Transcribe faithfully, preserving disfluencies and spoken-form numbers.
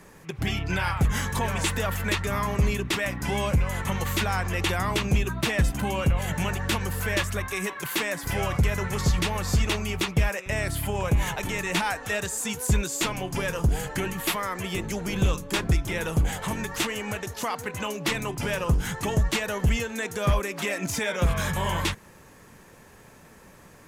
The beat knock, call me Steph, nigga, I don't need a backboard. I'm a fly, nigga, I don't need a passport. Money coming fast like it hit the fast forward. Get her what she wants, she don't even gotta ask for it. I get it hot, leather seats in the summer weather. Girl, you find me and you, we look good together. I'm the cream of the crop, it don't get no better. Go get a real nigga, oh, they getting cheddar. Uh.